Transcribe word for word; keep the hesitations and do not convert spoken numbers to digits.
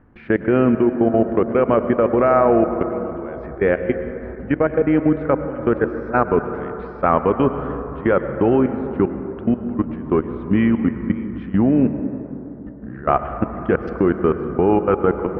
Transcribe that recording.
Chegando com o programa Vida Rural, o programa do S T R, devagarinho, muitos capões. Hoje é sábado, gente, sábado, dia dois de outubro de dois mil e vinte e um. Já que as coisas boas acontecem.